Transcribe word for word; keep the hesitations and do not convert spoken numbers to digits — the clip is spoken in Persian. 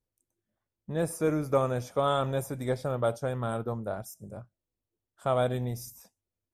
نصف روز دانشگاهم، نصف دیگه‌شم به بچه‌های مردم درس میدم. خبری نیست.